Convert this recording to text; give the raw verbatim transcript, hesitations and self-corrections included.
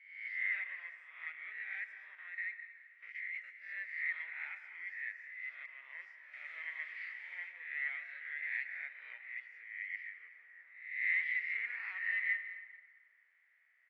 Welche Themen haben denn jetzt